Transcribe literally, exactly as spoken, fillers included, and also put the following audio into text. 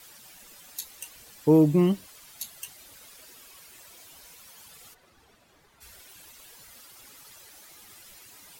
ogún,